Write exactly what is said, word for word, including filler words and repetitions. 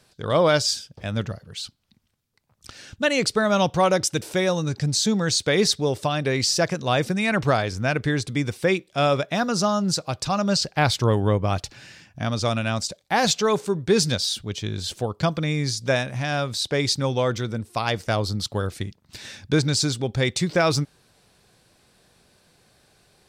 their O S, and their drivers. Many experimental products that fail in the consumer space will find a second life in the enterprise, and that appears to be the fate of Amazon's autonomous Astro robot. Amazon announced Astro for Business, which is for companies that have space no larger than five thousand square feet. Businesses will pay two thousand